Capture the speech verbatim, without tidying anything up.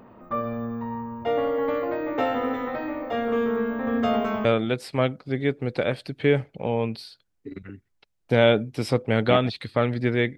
Ja, letztes Mal regiert mit der F D P und Mhm. der, das hat mir ja gar nicht gefallen, wie die